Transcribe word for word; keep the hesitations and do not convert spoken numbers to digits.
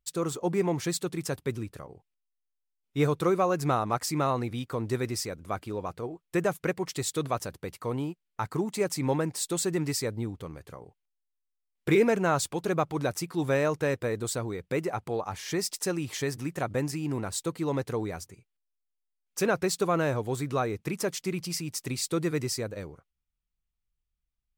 s objemom šesťstotridsaťpäť litrov. Jeho trojvalec má maximálny výkon deväťdesiatdva kilowattov, teda v prepočte stodvadsaťpäť koní a krútiaci moment stosedemdesiat newtonmetrov. Priemerná spotreba podľa cyklu vé el té pé dosahuje päť a pol až šesť celá šesť litra benzínu na sto kilometrov jazdy. Cena testovaného vozidla je tridsaťštyritisíc tristodeväťdesiat eur.